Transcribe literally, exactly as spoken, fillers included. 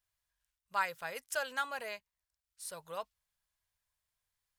वायफायच चलना मरे. सगळो